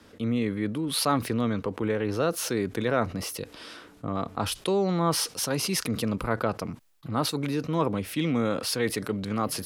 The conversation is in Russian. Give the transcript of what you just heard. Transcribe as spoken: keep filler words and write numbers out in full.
имею в виду сам феномен популяризации толерантности. А что у нас с российским кинопрокатом? У нас выглядит нормой фильмы с рейтингом двенадцать